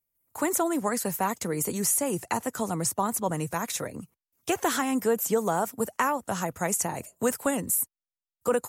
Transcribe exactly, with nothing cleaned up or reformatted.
Quince only works with factories that use safe, ethical, and responsible manufacturing. Get the high-end goods you'll love without the high price tag with Quince. Go to